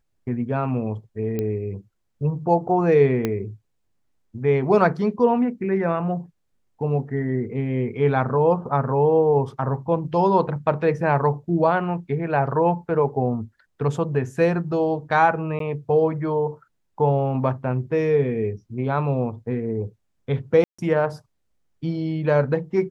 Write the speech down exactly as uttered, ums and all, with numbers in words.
que digamos, eh, un poco de, de, bueno, aquí en Colombia aquí le llamamos como que eh, el arroz, arroz, arroz con todo, otras partes le dicen arroz cubano, que es el arroz, pero con trozos de cerdo, carne, pollo, con bastantes, digamos, eh, especias. Y la verdad es que